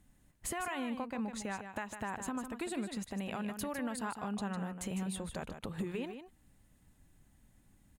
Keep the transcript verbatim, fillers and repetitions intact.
Seuraajien kokemuksia tästä samasta kysymyksestä niin on, että suurin osa on sanonut, että siihen on suhtauduttu hyvin.